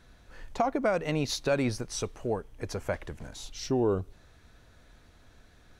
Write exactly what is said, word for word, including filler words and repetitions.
Talk about any studies that support its effectiveness. Sure.